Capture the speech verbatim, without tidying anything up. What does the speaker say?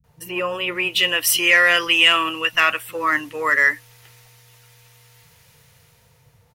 It is the only region of Sierra Leone without a foreign border.